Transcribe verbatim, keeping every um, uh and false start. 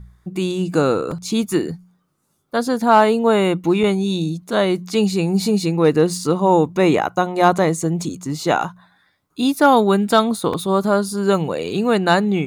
第一个妻子，但是他因为不愿意在进行性行为的时候被亚当压在身体之下，依照文章所说，他是认为因为男女